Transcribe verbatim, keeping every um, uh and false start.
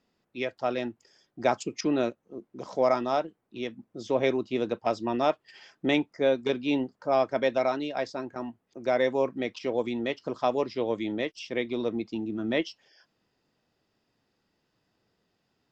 երթալեն գացությունը գխորանար եւ զոհերութիվը գփազմանար մենք գրգին քաղաքապետարանի այս անգամ կարևոր մեկ ժողովին մեջ գլխավոր ժողովի մեջ regular meeting-ի մեջ